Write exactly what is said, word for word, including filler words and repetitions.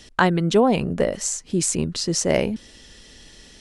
"I'm enjoying this," he seemed to say.